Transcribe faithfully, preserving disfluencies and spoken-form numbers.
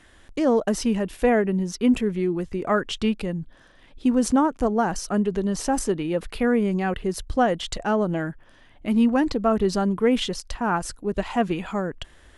Ill as he had fared in his interview with the Archdeacon, he was not the less under the necessity of carrying out his pledge to Elinor, and he went about his ungracious task with a heavy heart.